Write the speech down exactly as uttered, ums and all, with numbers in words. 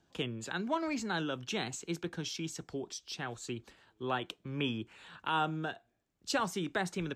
And one reason I love Jess is because she supports Chelsea like me. Um, Chelsea, best team in the